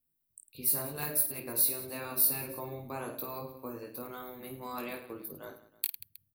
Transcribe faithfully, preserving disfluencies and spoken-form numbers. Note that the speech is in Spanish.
Quizás la explicación deba ser común para todos, pues denotan un mismo área cultural.